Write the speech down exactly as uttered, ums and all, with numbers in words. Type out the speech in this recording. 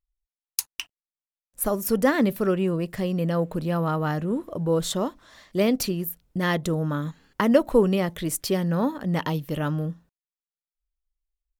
South Sudan nĩ bũrũri ũĩkaine na ũkũria wa waru, mboco, lentils na ndũma. Andũ kũu nĩ Akristiano na Aithĩramu.